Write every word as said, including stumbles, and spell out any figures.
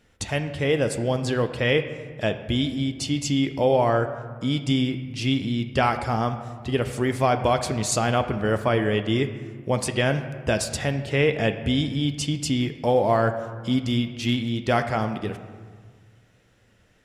ten K, that's ten K, at B E T T O R E D G E dot com to get a free five bucks when you sign up and verify your A D. Once again, that's ten K at B E T T O R E D G E dot com to get a